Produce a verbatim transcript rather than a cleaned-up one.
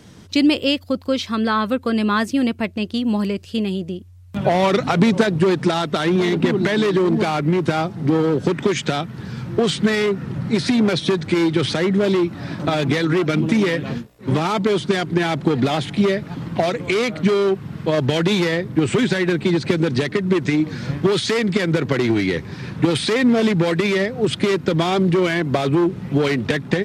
जिनमें एक खुदकुश हमलावर को नमाजियों ने पटने की मोहलत ही नहीं दी। और अभी तक जो इतलात आई हैं कि पहले जो उनका आदमी था जो खुदकुश था, उसने इसी मस्जिद की जो साइड वाली गैलरी बनती है वहाँ पे उसने अपने आप को ब्लास्ट किया है। और एक जो बॉडी है जो सुइसाइडर की, जिसके अंदर जैकेट भी थी, वो सेन के अंदर पड़ी हुई है। जो सेन वाली बॉडी है उसके तमाम जो हैं बाजू वो इंटैक्ट है।